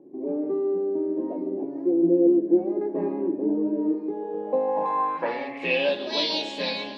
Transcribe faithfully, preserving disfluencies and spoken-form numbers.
Little girls and boys, painted wings and